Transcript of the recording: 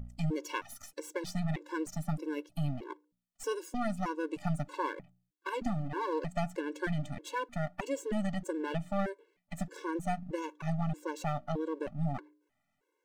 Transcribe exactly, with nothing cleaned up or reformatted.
in the tasks, especially when it comes to something like email. So the floor is lava becomes a card. I don't know if that's going to turn into a chapter. I just know that it's a metaphor. It's a concept that I want to flesh out a little bit more.